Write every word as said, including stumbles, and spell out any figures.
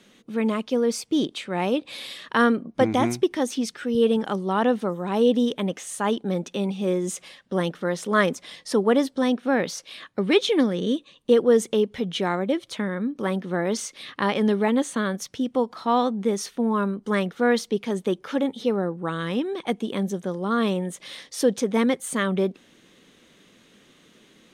vernacular speech, right? Um, but mm-hmm. that's because he's creating a lot of variety and excitement in his blank verse lines. So what is blank verse? Originally, it was a pejorative term, blank verse. Uh, in the Renaissance, people called this form blank verse because they couldn't hear a rhyme at the ends of the lines. So to them, it sounded